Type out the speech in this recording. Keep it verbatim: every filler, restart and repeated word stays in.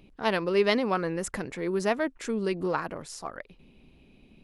I don't believe anyone in this country was ever truly glad or sorry.